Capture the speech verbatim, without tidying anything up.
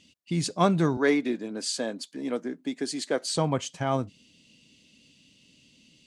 he's underrated in a sense, you know, the, because he's got so much talent.